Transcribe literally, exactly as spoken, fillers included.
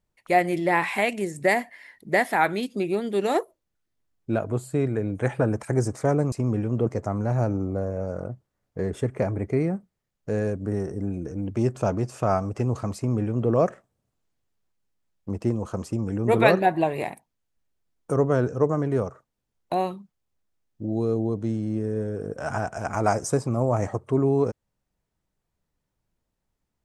يعني اللي حاجز ده دفع مية مليون دولار؟ لا بصي، ال- الرحله اللي اتحجزت فعلا خمسين مليون دول كانت عاملاها ال- آه، شركه امريكيه. آه، ب- ال- اللي بيدفع بيدفع مئتين وخمسين مليون دولار. مئتين وخمسين مليون ربع دولار. المبلغ يعني. ربع ربع مليار. اه. و- وبي ع- على اساس ان هو هيحطوا له